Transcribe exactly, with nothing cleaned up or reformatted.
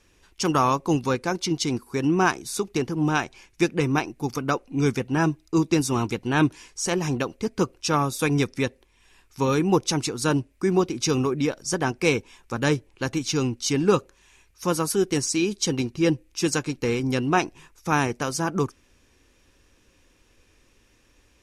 Trong đó, cùng với các chương trình khuyến mại, xúc tiến thương mại, việc đẩy mạnh cuộc vận động người Việt Nam ưu tiên dùng hàng Việt Nam sẽ là hành động thiết thực cho doanh nghiệp Việt. Với một trăm triệu dân, quy mô thị trường nội địa rất đáng kể và đây là thị trường chiến lược. Phó giáo sư tiến sĩ Trần Đình Thiên, chuyên gia kinh tế nhấn mạnh phải tạo ra đột